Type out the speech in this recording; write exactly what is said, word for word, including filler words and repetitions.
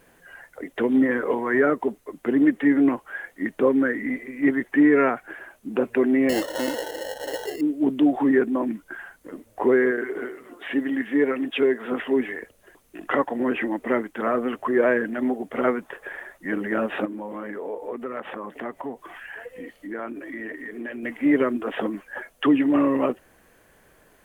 I to mi je ovaj, jako primitivno i to me iritira da to nije u duhu jednom koje civilizirani čovjek zaslužuje. Kako možemo praviti razliku? Ja je ne mogu praviti jer ja sam ovaj, odrasao tako. Ja ne negiram da sam Tuđmanovac,